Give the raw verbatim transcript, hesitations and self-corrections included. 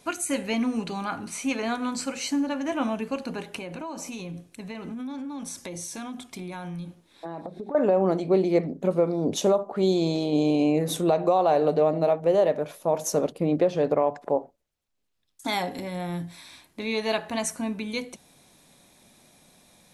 Forse è venuto, una... sì, ve- non sono riuscita ad andare a vederlo, non ricordo perché, però sì, è venuto, non, non spesso, eh, non tutti gli anni. Eh, perché quello è uno di quelli che proprio mm, ce l'ho qui sulla gola e lo devo andare a vedere per forza perché mi piace troppo. Eh, eh, devi vedere appena escono i biglietti.